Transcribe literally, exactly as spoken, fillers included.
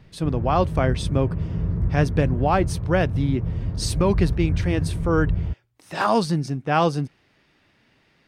Some of the wildfire smoke has been widespread. The smoke is being transferred thousands and thousands